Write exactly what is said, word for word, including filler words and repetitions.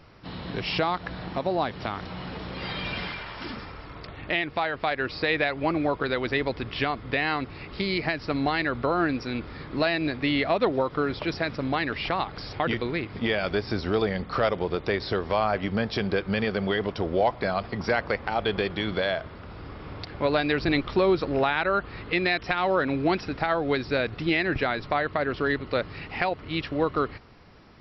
The shock of a lifetime. And firefighters say that one worker that was able to jump down, he had some minor burns, and Len, the other workers just had some minor shocks. Hard you, to believe. Yeah, this is really incredible that they survived. You mentioned that many of them were able to walk down. Exactly how did they do that? Well, Len, there's an enclosed ladder in that tower, and once the tower was uh, de-energized, firefighters were able to help each worker